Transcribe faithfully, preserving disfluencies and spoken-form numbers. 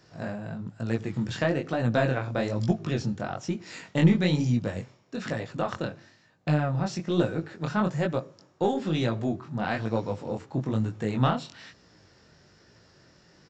Uh, en leverde ik een bescheiden kleine bijdrage bij jouw boekpresentatie. En nu ben je hier bij De Vrije Gedachte. Uh, hartstikke leuk. We gaan het hebben over jouw boek, maar eigenlijk ook over overkoepelende thema's.